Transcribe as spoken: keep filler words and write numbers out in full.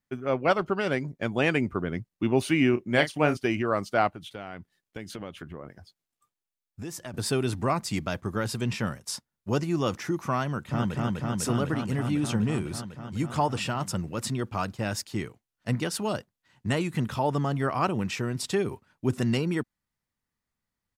uh, weather permitting and landing permitting, we will see you next Wednesday here on Stoppage Time. Thanks so much for joining us. This episode is brought to you by Progressive Insurance. Whether you love true crime or comedy, comedy, comedy celebrity comedy, interviews comedy, or news, comedy, comedy, you call the shots on what's in your podcast queue. And guess what? Now you can call them on your auto insurance too with the Name Your